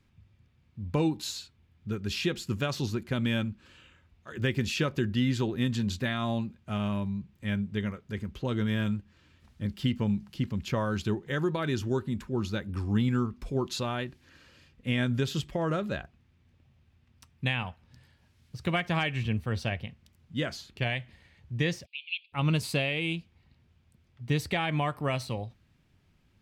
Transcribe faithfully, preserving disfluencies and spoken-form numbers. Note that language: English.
boats, the, the ships, the vessels that come in, they can shut their diesel engines down, um, and they're gonna they can plug them in and keep them keep them charged. They're, everybody is working towards that greener port side, and this is part of that. Now, let's go back to hydrogen for a second. Yes. Okay. This I'm going to say, this guy Mark Russell